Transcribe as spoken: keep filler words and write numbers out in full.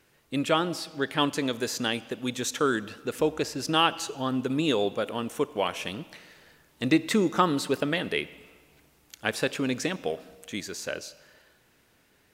In John's recounting of this night that we just heard, the focus is not on the meal, but on foot washing, and it too comes with a mandate. I've set you an example, Jesus says.